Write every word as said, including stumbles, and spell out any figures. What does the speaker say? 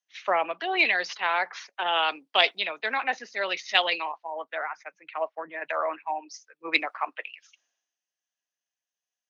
from a billionaire's tax, um, but you know they're not necessarily selling off all of their assets in California, their own homes, moving their companies.